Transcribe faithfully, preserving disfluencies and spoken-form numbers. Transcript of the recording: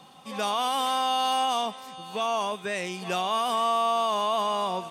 لا و ویلا